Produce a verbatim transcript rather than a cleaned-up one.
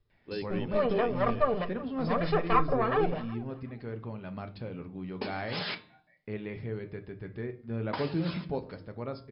Like, por el momento, y tenemos unas efemérides de hoy y uno tiene que ver con la marcha del orgullo gay L G B T T T, de la cual tuvimos un podcast, ¿te acuerdas?